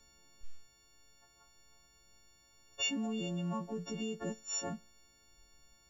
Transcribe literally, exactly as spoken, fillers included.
Почему я не могу двигаться?